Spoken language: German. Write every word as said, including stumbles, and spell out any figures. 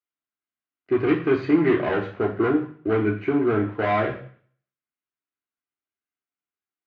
Die dritte Singleauskopplung "When the Children Cry!